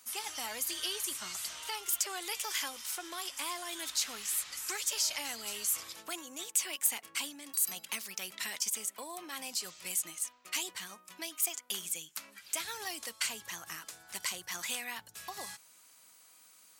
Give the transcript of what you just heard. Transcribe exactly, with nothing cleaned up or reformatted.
Get there is the easy part, thanks to a little help from my airline of choice, British Airways. When you need to accept payments, make everyday purchases or manage your business, PayPal makes it easy. Download the PayPal app, the PayPal Here app, or